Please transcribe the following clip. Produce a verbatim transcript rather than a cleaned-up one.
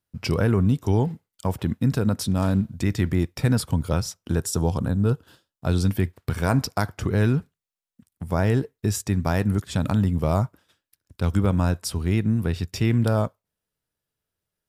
Joel und Nico auf dem internationalen D T B-Tenniskongress letzte Wochenende. Also sind wir brandaktuell, weil es den beiden wirklich ein Anliegen war, darüber mal zu reden, welche Themen da